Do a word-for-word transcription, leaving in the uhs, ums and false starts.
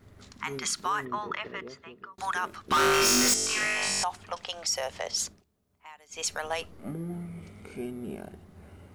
And despite all efforts, they're gobbled up by this mysterious soft-looking surface. How does this relate? Mm, genial.